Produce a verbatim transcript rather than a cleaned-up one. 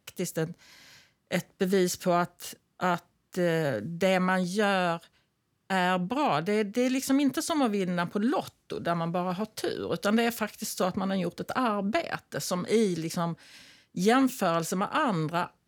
faktiskt ett, ett bevis på att, att eh, det man gör är bra. Det, det är liksom inte som att vinna på lotto där man bara har tur, utan det är faktiskt så att man har gjort ett arbete som i liksom jämförelse med andra